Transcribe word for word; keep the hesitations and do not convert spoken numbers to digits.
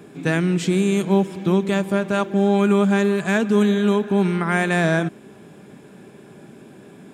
تمشي أختك فتقول هل أدلكم على